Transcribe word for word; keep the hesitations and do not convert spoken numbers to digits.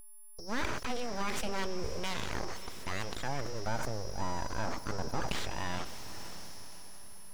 What are you working on now? I'm currently working uh, on the books. Uh,